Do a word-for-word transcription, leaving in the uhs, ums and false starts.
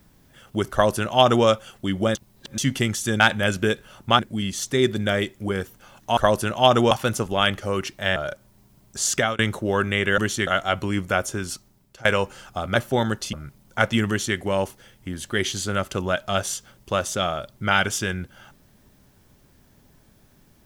With Carlton and Ottawa, we went to Kingston. Matt Nesbitt, we stayed the night with Carlton Ottawa offensive line coach and uh, scouting coordinator. I, I believe that's his title. Uh, my former team at the University of Guelph. He was gracious enough to let us plus uh, Madison